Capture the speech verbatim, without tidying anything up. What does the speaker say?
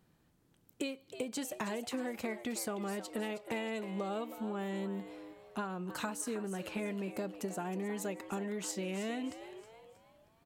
it it just added to her character so much. And I and I love when um, costume and like hair and makeup designers like understand